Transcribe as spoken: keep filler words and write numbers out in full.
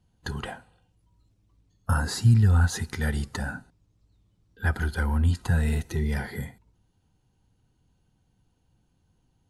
Así lo hace Clarita, la protagonista de este viaje.